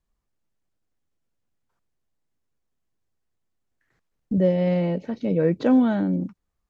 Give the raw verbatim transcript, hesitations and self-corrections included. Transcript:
근데 사실 열정은